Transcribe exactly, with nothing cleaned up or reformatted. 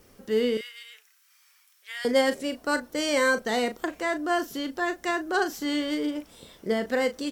Je le fis porter en terre par quatre bossus, par quatre bossus. Le prêtre qui